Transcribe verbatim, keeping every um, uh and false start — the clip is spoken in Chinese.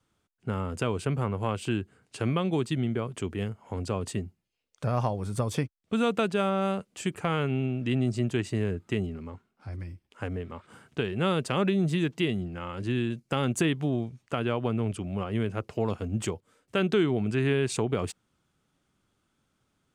那在我身旁的话是城邦国际名表主编黄兆庆。大家好，我是兆庆。不知道大家去看零零七最新的电影了吗？还没，还没吗？对，那讲到零零七的电影啊，其实当然这一部大家万众瞩目啦，因为它拖了很久。但对于我们这些手表